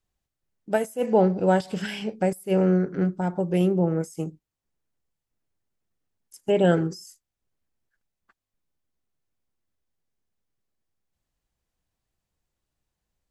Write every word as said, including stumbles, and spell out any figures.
Vai ser bom. Eu acho que vai, vai ser um, um papo bem bom, assim. Esperamos.